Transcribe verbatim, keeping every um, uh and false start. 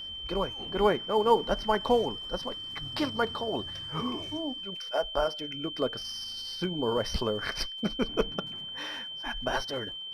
Get away, get away. No, no, that's my coal. That's my... Killed my coal. You fat bastard. You look like a sumo wrestler. Fat bastard.